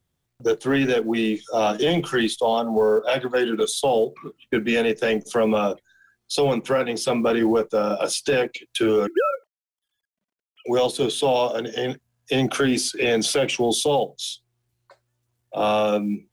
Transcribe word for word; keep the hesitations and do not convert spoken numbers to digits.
The three that we uh, increased on were aggravated assault, which could be anything from uh, someone threatening somebody with a, a stick to a... We also saw an in, increase in sexual assaults. Um,